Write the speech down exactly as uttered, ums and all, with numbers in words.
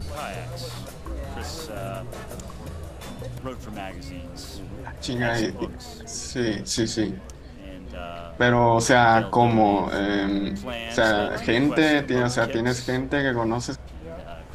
kayaks. Chris uh, wrote for magazines. Chinga, sí, sí, sí. Pero, o sea, como, eh, o sea, gente, tiene, o sea, tienes gente que conoces